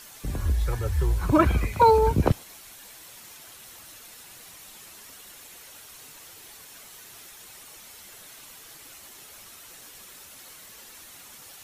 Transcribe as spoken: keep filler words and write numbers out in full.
Sur bateau. Ouais.